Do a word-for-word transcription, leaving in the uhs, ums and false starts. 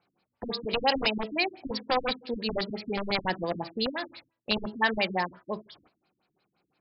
Posteriormente cursó estudios de cinematografía en Cámara Obscura.